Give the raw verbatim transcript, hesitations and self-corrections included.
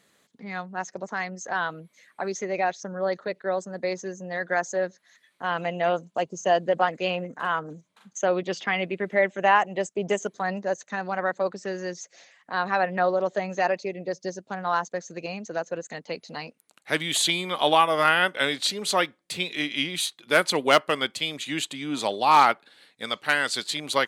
you know, last couple of times. Um, obviously they got some really quick girls in the bases and they're aggressive, um, and know, like you said, the bunt game. Um, so we're just trying to be prepared for that and just be disciplined. That's kind of one of our focuses, is um, having a no little things attitude and just discipline in all aspects of the game. So that's what it's going to take tonight. Have you seen a lot of that? And it seems like te- that's a weapon that teams used to use a lot in the past. It seems like